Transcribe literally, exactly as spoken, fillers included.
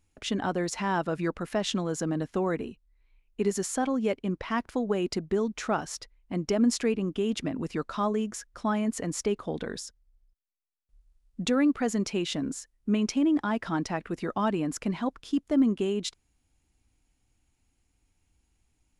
perception others have of your professionalism and authority. It is a subtle yet impactful way to build trust and demonstrate engagement with your colleagues, clients, and stakeholders. During presentations, maintaining eye contact with your audience can help keep them engaged